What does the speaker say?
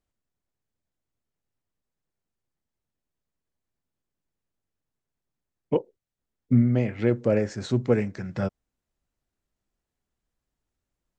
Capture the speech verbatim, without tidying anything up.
Oh, me re parece súper encantado.